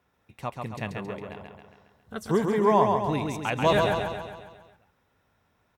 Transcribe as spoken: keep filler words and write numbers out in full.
a cup contender right now. That's Prove me wrong, please. I'd love it.